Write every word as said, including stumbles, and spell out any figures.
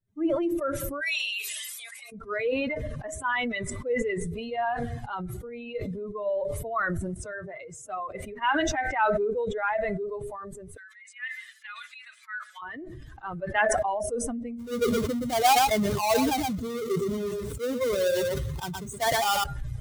completely for free. You can grade assignments, quizzes via um, free Google Forms and surveys. So if you haven't checked out Google Drive and Google Forms and surveys yet, that would be the part one. Um, but that's also something free that you can set up, and then all you have to do is use Fugaloo um, to set up